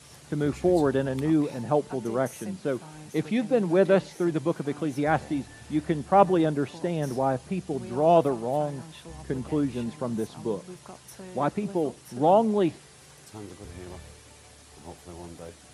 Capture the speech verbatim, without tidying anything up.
to move forward in a new and helpful direction. So if you've been with us through the book of Ecclesiastes, you can probably understand why people draw the wrong conclusions from this book. Why people wrongly... Hopefully one day.